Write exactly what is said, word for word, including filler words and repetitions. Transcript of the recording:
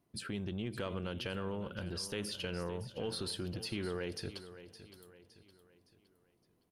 between the new Governor-General and the States-General also soon deteriorated.